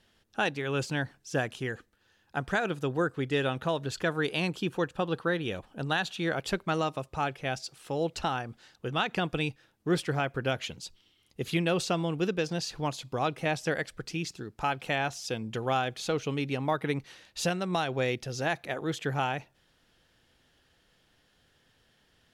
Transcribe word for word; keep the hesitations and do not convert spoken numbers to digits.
Hi, dear listener. Zach here. I'm proud of the work we did on Call of Discovery and Keyforge Public Radio, and last year I took my love of podcasts full-time with my company, Rooster High Productions. If you know someone with a business who wants to broadcast their expertise through podcasts and derived social media marketing, send them my way to Zach at Rooster High.